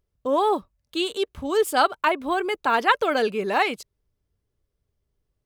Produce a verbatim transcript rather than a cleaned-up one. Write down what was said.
ओह! की ई फूलसभ आइ भोरमे ताजा तोड़ल गेल अछि?